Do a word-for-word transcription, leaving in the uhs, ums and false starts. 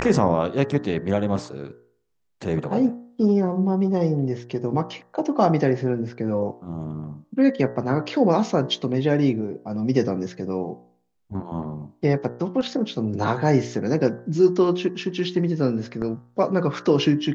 ケイさんは野球って見られます？テレビとかで。最近あんま見ないんですけど、まあ結果とかは見たりするんですけど、うん。プロ野球やっぱなんか今日も朝ちょっとメジャーリーグあの見てたんですけど、うん。いや、やっぱどうしてもちょっと長いっすよね。なんかずっと集集中して見てたんですけど、まあなんかふと集中